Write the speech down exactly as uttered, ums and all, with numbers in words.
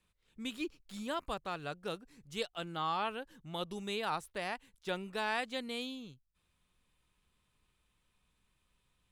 मिगी कि'यां पता लग्गग जे अनार मधुमेह आस्तै चंगा ऐ जां नेईं?